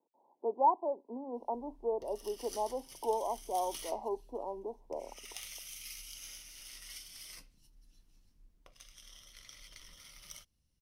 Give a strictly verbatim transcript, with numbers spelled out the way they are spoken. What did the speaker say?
The Japanese understood as we could never school ourselves or hope to understand.